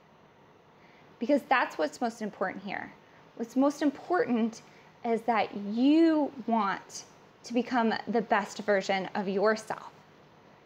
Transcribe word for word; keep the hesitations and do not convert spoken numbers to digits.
Because that's what's most important here. What's most important is that you want to become the best version of yourself.